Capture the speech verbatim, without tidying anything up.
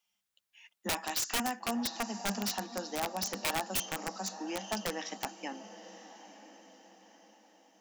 La cascada consta de cuatro saltos de agua separados por rocas cubiertas de vegetación.